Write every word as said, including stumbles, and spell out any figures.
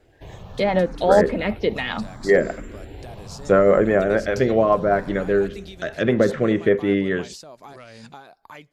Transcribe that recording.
Yeah, no, it's all right? connected now. Yeah. So, I mean, I I think a while back, you know, there's I I think by twenty fifty or s Right.